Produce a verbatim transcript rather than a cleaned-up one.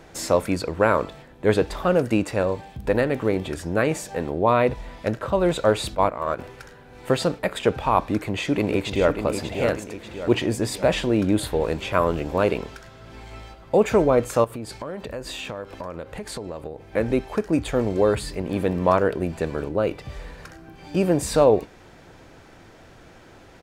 selfies around. There's a ton of detail, dynamic range is nice and wide, and colors are spot on. For some extra pop, you can shoot in H D R plus enhanced, which is especially useful in challenging lighting. Ultra-wide selfies aren't as sharp on a pixel level, and they quickly turn worse in even moderately dimmer light. Even so,